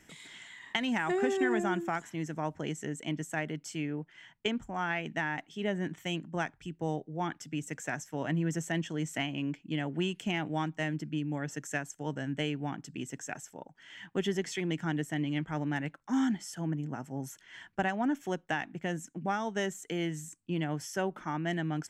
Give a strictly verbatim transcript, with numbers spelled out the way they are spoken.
Anyhow, Kushner was on Fox News of all places and decided to imply that he doesn't think Black people want to be successful. And he was essentially saying, you know, we can't want them to be more successful than they want to be successful, which is extremely condescending and problematic on so many levels. But I want to flip that because while this is, you know, so common amongst